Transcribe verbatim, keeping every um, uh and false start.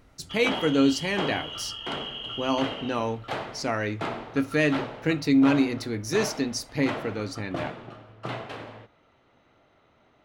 paid for those handouts. Well, no, sorry. The Fed printing money into existence paid for those handouts.